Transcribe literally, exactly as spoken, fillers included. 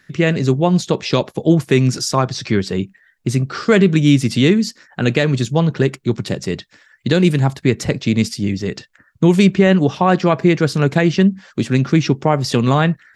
V P N is a one-stop shop for all things cybersecurity. It's incredibly easy to use, and again, with just one click, you're protected. You don't even have to be a tech genius to use it. NordVPN will hide your I P address and location, which will increase your privacy online,